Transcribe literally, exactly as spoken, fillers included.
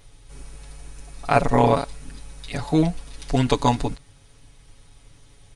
arroba yahoo punto com.